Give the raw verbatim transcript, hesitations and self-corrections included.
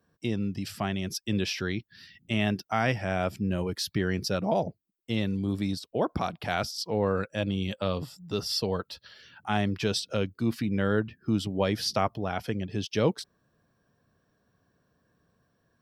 in the finance industry, and I have no experience at all in movies or podcasts or any of the sort. I'm just a goofy nerd whose wife stopped laughing at his jokes.